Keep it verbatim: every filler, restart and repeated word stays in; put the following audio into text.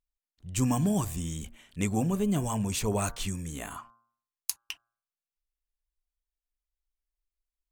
Jumamothi niguo muthenya wa mwisho wa kiumia.